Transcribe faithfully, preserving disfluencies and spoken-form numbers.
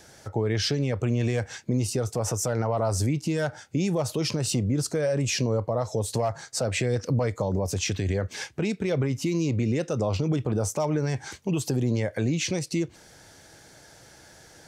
Такое решение приняли Министерство социального развития и Восточно-Сибирское речное пароходство, сообщает Байкал двадцать четыре. При приобретении билета должны быть предоставлены удостоверение личности,